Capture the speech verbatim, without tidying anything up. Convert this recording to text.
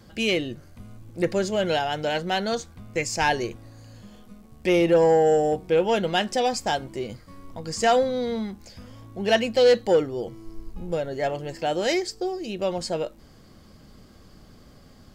piel. Después, bueno, lavando las manos te sale. Pero, pero bueno, mancha bastante. Aunque sea un, un granito de polvo. Bueno, ya hemos mezclado esto y vamos a...